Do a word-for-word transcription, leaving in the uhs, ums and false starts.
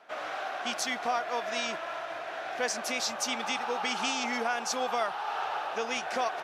He too part of the presentation team. Indeed, it will be he who hands over the League Cup.